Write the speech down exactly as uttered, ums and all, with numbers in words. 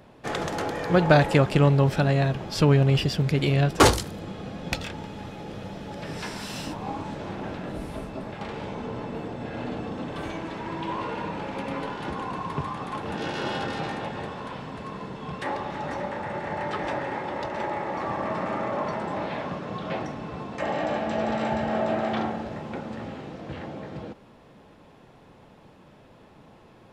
Vagy bárki, aki London fele jár, szóljon és iszunk egy élt.